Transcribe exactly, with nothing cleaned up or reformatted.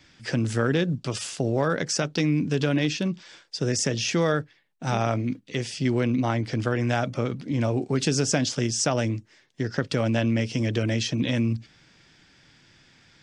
converted before accepting the donation. So they said, sure, um, if you wouldn't mind converting that, but, you know, which is essentially selling your crypto and then making a donation in